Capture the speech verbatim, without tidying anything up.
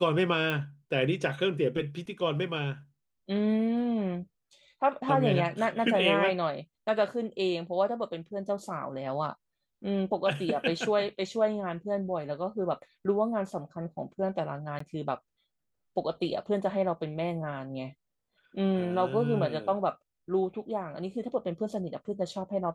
กรไม่มาแต่อันนี้จากเครื่องเสียงเป็นพิธีกรไม่มาอืมถ้าถ้าอย่างเงี้ยทำไงฮะน่าน่าจะขึ้นเองไหมง่ายหน่อยน่าจะขึ้นเองเพราะว่าถ้าเกิดเป็นเพื่อนเจ้าสาวแล้วอ่ะอืมปกติอะไปช่วยไปช่วยงานเพื่อนบ่อยแล้วก็คือแบบรู้ว่างานสำคัญของเพื่อนแต่ละงานคือแบบปกติอะเพื่อนจะให้เราเป็นแม่งานไงอืมอ่เราก็คือเหมือนาจะต้องแบบรู้ทุกอย่างอันนี้คือถ้าเกิดเป็นเพื่อนสนิทอะเพื่อนจะชอบให้เรา